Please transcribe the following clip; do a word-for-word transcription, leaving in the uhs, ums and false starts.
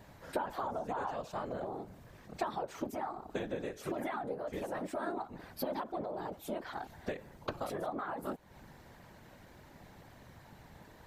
抓它的话，这个叫啥呢？正好出酱，对对对，出酱这个铁板栓了，所以它不能拿锯砍，对，只能拿。